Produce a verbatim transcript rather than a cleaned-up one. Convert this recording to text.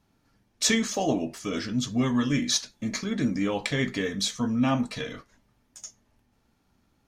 Two follow-up versions were released, including the arcade games from Namco.